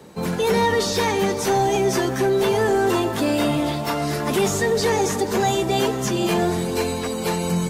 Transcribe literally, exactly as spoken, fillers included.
You never share your toys or communicate. I guess I'm just a play date to you.